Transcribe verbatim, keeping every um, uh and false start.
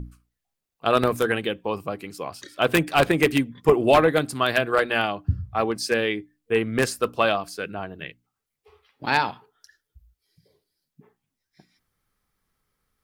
I don't know if they're going to get both Vikings losses. I think I think if you put water gun to my head right now, I would say they missed the playoffs at nine and eight. Wow.